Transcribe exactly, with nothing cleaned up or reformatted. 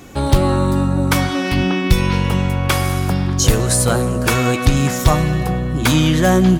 就算各一方，依然